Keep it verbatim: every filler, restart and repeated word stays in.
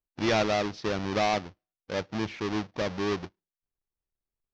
प्रियालाल से अनुराग और अपने स्वरूप का बोध